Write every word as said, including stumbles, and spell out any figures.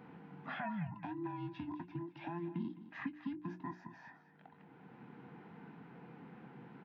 Hiring uneducated can be tricky businesses.